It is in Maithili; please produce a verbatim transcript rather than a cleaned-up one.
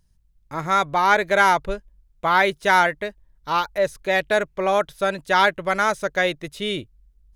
अहाँ बार ग्राफ, पाइ चार्ट आ स्कैटर प्लॉट सन चार्ट बना सकैत छी।